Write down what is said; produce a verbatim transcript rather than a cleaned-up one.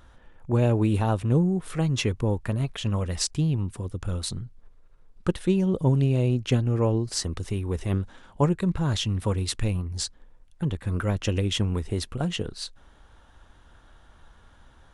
where we have no friendship or connection or esteem for the person, but feel only a general sympathy with him, or a compassion for his pains, and a congratulation with his pleasures.